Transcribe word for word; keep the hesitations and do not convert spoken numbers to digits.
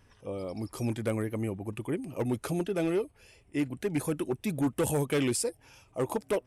মুখ্যমন্ত্ৰী ডাঙৰীয়াক আমি অৱগত কৰিম আৰু মুখ্যমন্ত্ৰী ডাঙৰীয়াও এই গোটেই বিষয়টো অতি গুৰুত্ব সহকাৰে লৈছে আৰু খুব